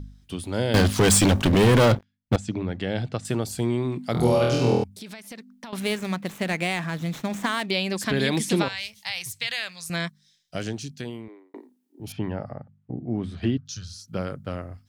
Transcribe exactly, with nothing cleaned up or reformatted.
né? Foi assim na Primeira, na Segunda Guerra, tá sendo assim agora de novo. Que vai ser talvez uma Terceira Guerra, a gente não sabe ainda o esperemos caminho que isso que vai. É, esperamos, né? A gente tem, enfim, a, os hits da, da,